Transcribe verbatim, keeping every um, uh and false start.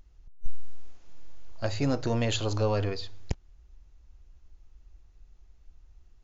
афина ты умеешь разговаривать